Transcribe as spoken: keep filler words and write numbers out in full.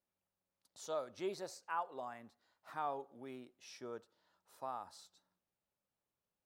So Jesus outlined how we should fast.